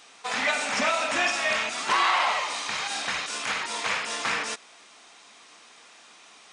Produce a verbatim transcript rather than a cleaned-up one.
You got some competition.